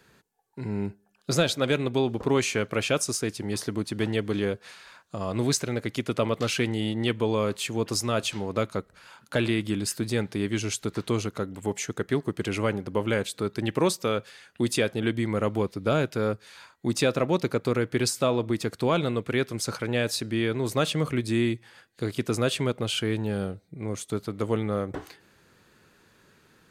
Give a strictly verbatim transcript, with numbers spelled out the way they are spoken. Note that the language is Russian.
Mm. Знаешь, наверное, было бы проще прощаться с этим, если бы у тебя не были, ну, выстроены какие-то там отношения, и не было чего-то значимого, да, как коллеги или студенты. Я вижу, что это тоже как бы в общую копилку переживаний добавляет, что это не просто уйти от нелюбимой работы, да, это уйти от работы, которая перестала быть актуальна, но при этом сохраняет в себе, ну, значимых людей, какие-то значимые отношения, ну, что это довольно...